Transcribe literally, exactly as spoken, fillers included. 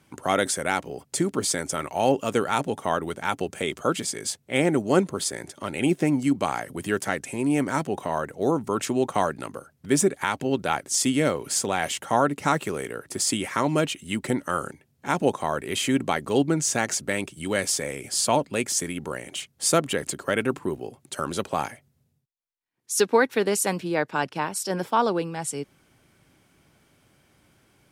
Products at Apple, two percent on all other Apple Card with Apple Pay purchases, and one percent on anything you buy with your titanium Apple Card or virtual card number. Visit apple.co slash card calculator to see how much you can earn. Apple Card issued by Goldman Sachs Bank U S A, Salt Lake City branch. Subject to credit approval. Terms apply. Support for this N P R podcast and the following message.